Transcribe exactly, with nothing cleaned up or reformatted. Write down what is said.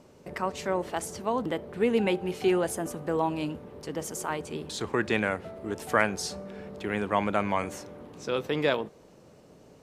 A cultural festival that really made me feel a sense of belonging to the society. Suhoor dinner with friends during the Ramadan month. So I think that